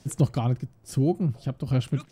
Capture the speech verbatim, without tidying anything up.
Jetzt noch gar nicht gezogen. Ich habe doch erst mit